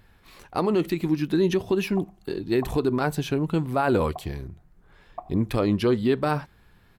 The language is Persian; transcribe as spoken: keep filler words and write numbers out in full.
اما نکته که وجود داره اینجا خودشون، یعنی خود متن اشاره میکنه ولکن، یعنی تا اینجا یه بحث،